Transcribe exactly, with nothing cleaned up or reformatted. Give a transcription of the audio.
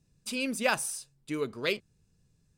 Teams, yes, do a great